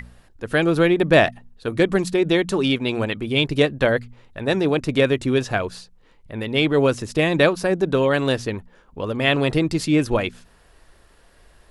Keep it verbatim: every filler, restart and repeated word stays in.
The friend was ready to bet, so Gudbrand stayed there till evening when it began to get dark, and then they went together to his house. And the neighbor was to stand outside the door and listen, while the man went in to see his wife.